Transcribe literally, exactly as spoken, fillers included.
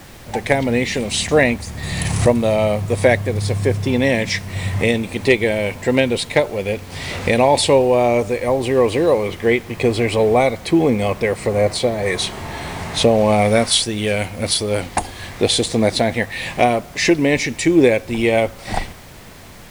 The combination of strength from the the fact that it's a fifteen inch and you can take a tremendous cut with it, and also uh, the L zero zero is great because there's a lot of tooling out there for that size. So uh, that's the uh, that's the the system that's on here. Uh, should mention too that the uh,